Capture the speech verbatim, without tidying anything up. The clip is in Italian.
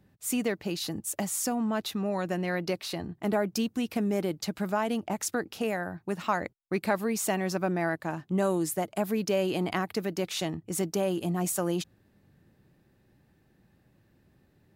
see their patients as so much more than their addiction and are deeply committed to providing expert care with heart. Recovery Centers of America knows that every day in active addiction is a day in isolation.